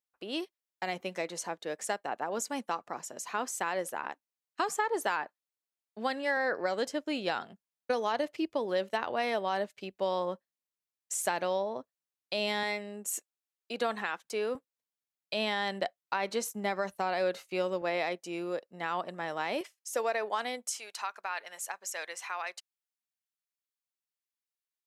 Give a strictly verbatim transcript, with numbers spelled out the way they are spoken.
happy. And I think I just have to accept that. That was my thought process. How sad is that? How sad is that? When you're relatively young. But a lot of people live that way. A lot of people settle, and you don't have to. And I just never thought I would feel the way I do now in my life. So what I wanted to talk about in this episode is how I